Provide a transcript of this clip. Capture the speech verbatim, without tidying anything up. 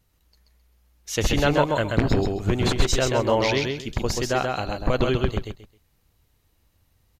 C'est finalement un bourreau venu spécialement d'Angers qui procéda à la quadruplégie.